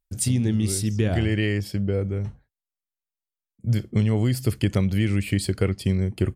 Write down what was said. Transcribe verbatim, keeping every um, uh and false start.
картинами себя. Галерея себя, да. У него выставки, там, движущиеся картины, Кир...